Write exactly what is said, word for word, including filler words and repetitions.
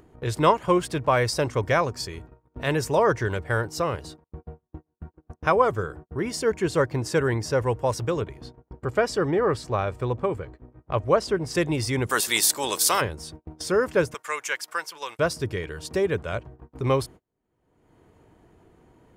is not hosted by a central galaxy and is larger in apparent size. However, researchers are considering several possibilities. Professor Miroslav Filipovic of Western Sydney's University School of Science served as the project's principal investigator, stated that the most